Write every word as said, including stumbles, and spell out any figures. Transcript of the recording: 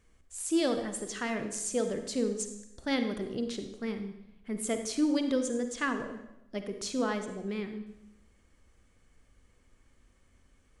Sealed as the tyrants sealed their tombs, planned with an ancient plan, and set two windows in the tower, like the two eyes of a man.